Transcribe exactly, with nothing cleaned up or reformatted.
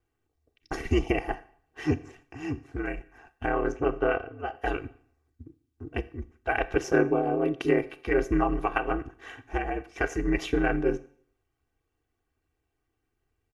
Yeah. Like, I always love the, the um, like that episode where like Jake goes non-violent uh, because he misremembers.